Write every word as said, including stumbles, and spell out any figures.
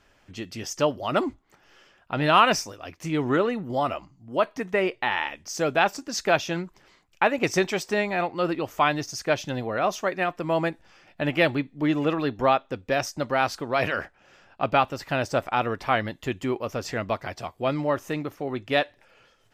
Do you, do you still want him? I mean, honestly, like, do you really want him? What did they add? So that's the discussion. I think it's interesting. I don't know that you'll find this discussion anywhere else right now at the moment. And again, we we literally brought the best Nebraska writer about this kind of stuff out of retirement to do it with us here on Buckeye Talk. One more thing before we get